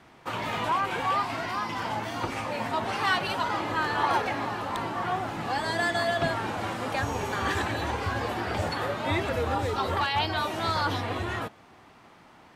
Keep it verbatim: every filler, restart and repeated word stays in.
ขอบคุณค่ะพี่ขอบคุณค่ะเลยเลยเลยเลยมีแก้มหูตาเอาไฟให้น้องเนาะ